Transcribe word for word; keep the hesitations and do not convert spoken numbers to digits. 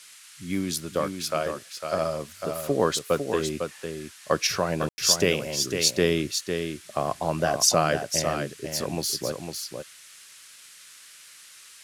use the dark use side, the dark side of the uh, force, the but, force they but they are trying to trying stay to, like, angry, stay stay uh, on that uh, side. On that side. And it's and almost it's like almost like